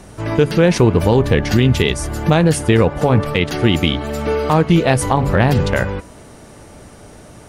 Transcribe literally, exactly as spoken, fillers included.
The threshold voltage ranges minus zero point eight three volts. R D S on parameter.